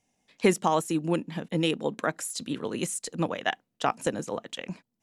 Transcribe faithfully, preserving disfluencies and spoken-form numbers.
his policy wouldn't have enabled Brooks to be released in the way that Johnson is alleging.